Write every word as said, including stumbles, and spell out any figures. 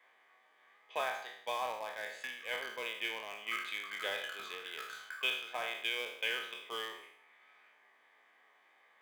plastic bottle like I see everybody doing on YouTube. You guys are just idiots. This is how you do it. There's the proof.